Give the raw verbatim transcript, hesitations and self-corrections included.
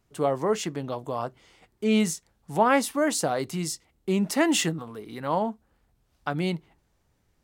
to our worshiping of God is vice versa. It is intentionally, you know. I mean,